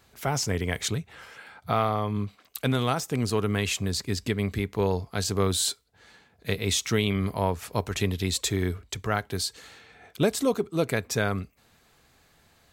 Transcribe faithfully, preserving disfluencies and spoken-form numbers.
fascinating, actually. Um, and then the last thing is automation is is giving people, I suppose, a, a stream of opportunities to to practice. Let's look at, look at um,